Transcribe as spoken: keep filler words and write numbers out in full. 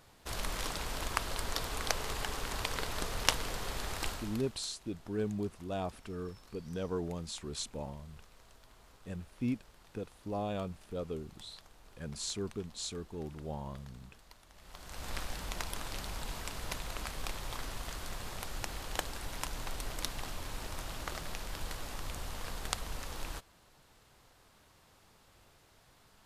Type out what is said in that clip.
Lips that brim with laughter but never once respond, and feet that fly on feathers and serpent-circled wand.